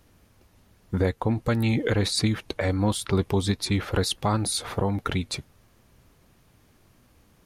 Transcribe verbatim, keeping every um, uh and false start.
The company received a mostly positive response from critics.